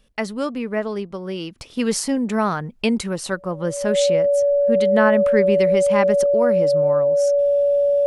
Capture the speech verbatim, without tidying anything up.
As will be readily believed, he was soon drawn into a circle of associates who did not improve either his habits or his morals.